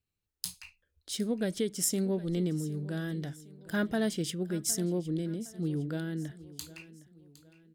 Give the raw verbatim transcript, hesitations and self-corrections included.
Kibuga ki ekisinga obunene mu Uganda? Kampala kye kibuga ekisinga obunene mu Uganda.